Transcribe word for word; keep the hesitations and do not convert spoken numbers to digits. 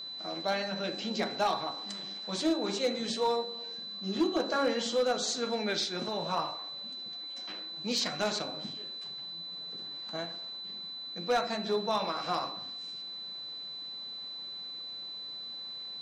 啊，当然会听讲道哈。我所以我现在就是说，你如果当人说到侍奉的时候哈，你想到什么？啊，你不要看周报嘛哈。